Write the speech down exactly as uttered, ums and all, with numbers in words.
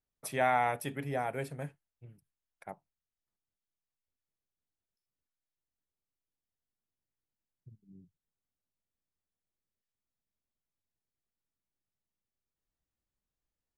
ปรัชญาจิตวิทยาด้วยใช่ไหมอืมครับอืม